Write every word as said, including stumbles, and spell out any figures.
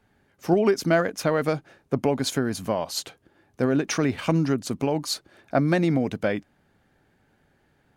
For all its merits, however, the blogosphere is vast. There are literally hundreds of blogs and many more debates.